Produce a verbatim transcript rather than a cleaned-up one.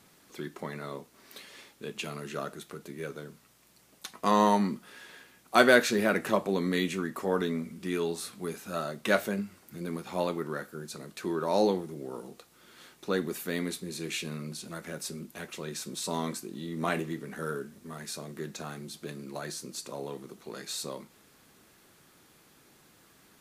three point oh that John Jacques has put together. Um, I've actually had a couple of major recording deals with uh, Geffen and then with Hollywood Records, and I've toured all over the world, played with famous musicians, and I've had some actually some songs that you might have even heard. My song Good Times been licensed all over the place. So